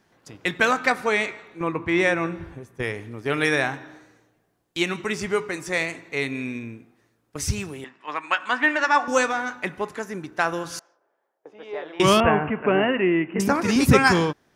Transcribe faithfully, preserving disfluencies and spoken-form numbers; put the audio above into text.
Sí. El pedo acá fue, nos lo pidieron, este, nos dieron la idea, y en un principio pensé en, pues sí, güey, o sea, más bien me daba hueva el podcast de invitados especialistas. ¡Wow, qué padre! ¡Qué intrínseco!